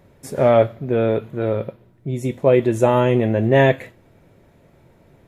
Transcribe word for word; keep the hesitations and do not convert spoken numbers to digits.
Uh, the, the Easy Play design in the neck.